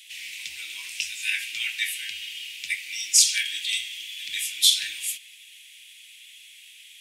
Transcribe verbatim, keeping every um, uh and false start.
improved a lot as I have learned different techniques, strategy and different style of